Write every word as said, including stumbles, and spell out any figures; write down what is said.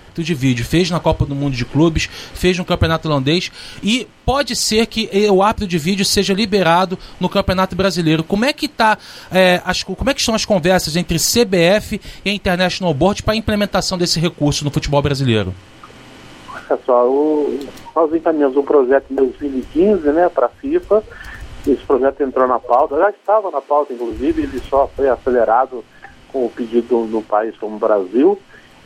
tu divide. Fez na Copa do Mundo de Clubes, fez no Campeonato Holandês e pode ser que o árbitro de vídeo seja liberado no Campeonato Brasileiro. Como é que tá, é, as, como é que estão as conversas entre C B F e a International Board para a implementação desse recurso no futebol brasileiro? Olha só, o, nós encaminhamos um projeto em dois mil e quinze, né, para a FIFA. Esse projeto entrou na pauta, já estava na pauta, inclusive, ele só foi acelerado com o pedido no país como o Brasil.